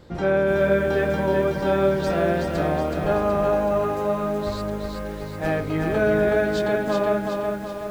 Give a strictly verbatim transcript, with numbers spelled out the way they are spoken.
Heard for those that are lost, have you lurched upon